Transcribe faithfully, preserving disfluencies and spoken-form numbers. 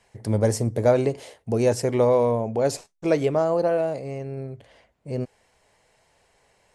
Esto me parece impecable. Voy a hacerlo, voy a hacer la llamada ahora en,